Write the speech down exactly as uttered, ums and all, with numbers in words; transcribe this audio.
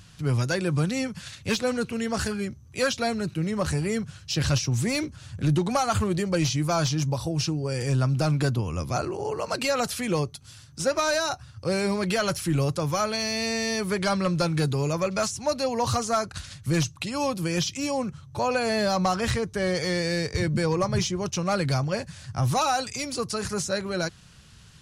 בוודאי לבנים, יש להם נתונים אחרים. יש להם נתונים אחרים שחשובים. לדוגמה, אנחנו יודעים בישיבה שיש בחור שהוא אה, למדן גדול, אבל הוא לא מגיע לתפילות. זה בעיה. אה, הוא מגיע לתפילות, אבל אה, וגם למדן גדול, אבל באסמודה הוא לא חזק, ויש בקיאות, ויש עיון. כל אה, המערכת אה, אה, אה, בעולם הישיבות שונה לגמרי, אבל אם זאת צריך לסייג ולהגיד,